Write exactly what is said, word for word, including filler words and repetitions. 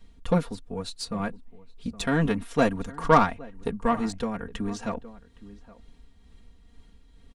Teufelsbürst saw it, he turned and fled with a cry that brought his daughter to his help.